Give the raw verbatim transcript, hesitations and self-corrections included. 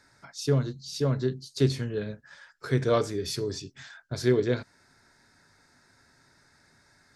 希望这希望这这群人可以得到自己的休息。那所以我今天